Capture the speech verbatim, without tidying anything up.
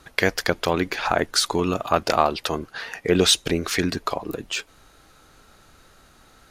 Marquette Catholic High School ad Alton e lo Springfield College.